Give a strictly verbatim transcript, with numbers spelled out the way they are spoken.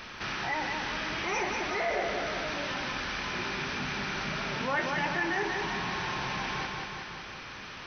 What happened?